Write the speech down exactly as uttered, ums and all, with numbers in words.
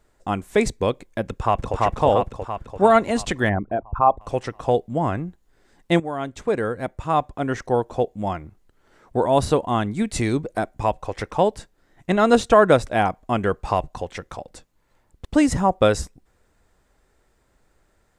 on Facebook at the Pop Culture Cult. We're on Instagram at Pop Culture Cult one, and we're on Twitter at Pop underscore Cult one. We're also on YouTube at Pop Culture Cult and on the Stardust app under Pop Culture Cult. Please help us